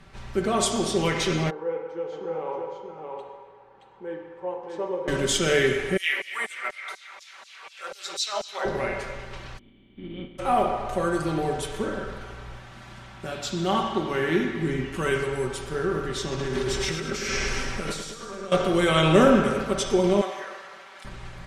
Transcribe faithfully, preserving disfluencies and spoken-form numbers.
The gospel selection I read just now, just now may prompt some of you to say, hey, wait a minute, that doesn't sound quite right. Out part of the Lord's Prayer. That's not the way we pray the Lord's Prayer every Sunday in this church. That's certainly not the way I learned it. What's going on here?